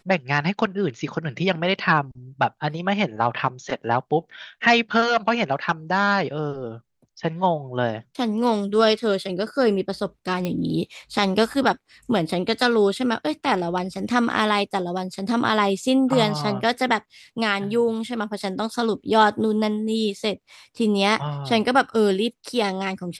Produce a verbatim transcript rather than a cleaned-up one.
แบ่งงานให้คนอื่นสิคนอื่นที่ยังไม่ได้ทำแบบอันนี้มาเห็นเราทำเสร็จแล้วปุ๊บให้เพิ่มเพราะเห็นเราทำได้เออฉันงงเลยฉันงงด้วยเธอฉันก็เคยมีประสบการณ์อย่างนี้ฉันก็คือแบบเหมือนฉันก็จะรู้ใช่ไหมเอ้ยแต่ละวันฉันทำอะไรแต่ละวันฉันทำอะไรสิ้นอ๋อเดือนฉันก็จะแบบงานยุ่งใช่ไหมเพราะฉันต้องสรุปยอดนู่นนั่นนี่เสร็จทีเนี้ยอ๋อฉันก็แบบเออรีบเคลียร์งานของ